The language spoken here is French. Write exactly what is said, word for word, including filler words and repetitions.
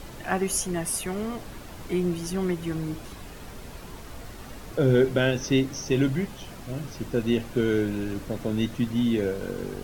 hallucination et une vision médiumnique? Euh, ben c'est c'est le but, hein, c'est-à-dire que quand on étudie euh,